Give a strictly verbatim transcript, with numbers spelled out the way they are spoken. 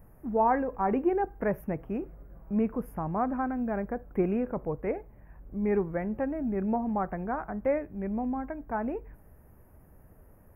వాళ్ళు అడిగిన ప్రశ్నకి మీకు సమాధానం గనక తెలియకపోతే మీరు వెంటనే నిర్మోహమాటంగా, అంటే నిర్మోహమాటం కానీ